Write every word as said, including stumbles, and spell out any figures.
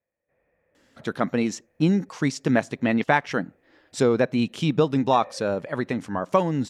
Companies increase domestic manufacturing so that the key building blocks of everything from our phones